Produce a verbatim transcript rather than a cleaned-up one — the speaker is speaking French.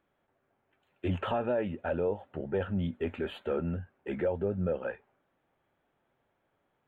Il travaille alors pour Bernie Ecclestone et Gordon Murray.